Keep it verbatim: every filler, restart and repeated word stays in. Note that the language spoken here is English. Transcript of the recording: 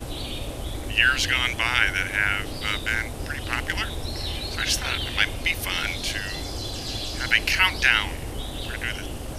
years gone by that have uh, been pretty popular. So I just thought it might be fun to have a countdown. We're going to do this